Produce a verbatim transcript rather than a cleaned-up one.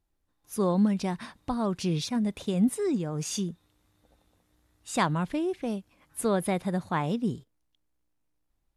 琢磨着报纸上的填字游戏。小猫菲菲坐在他的怀里。